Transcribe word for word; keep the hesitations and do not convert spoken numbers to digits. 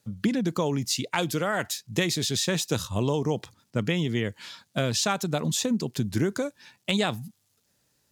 binnen de coalitie, uiteraard D zesenzestig, hallo Rob, daar ben je weer, uh, zaten daar ontzettend op te drukken. En ja,